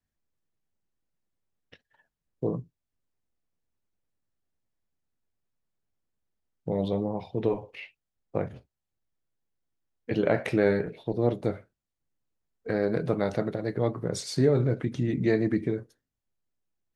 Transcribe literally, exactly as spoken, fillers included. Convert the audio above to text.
معظمها خضار. طيب، الأكل الخضار ده آه نقدر نعتمد عليه كوجبة أساسية ولا بيجي جانبي كده؟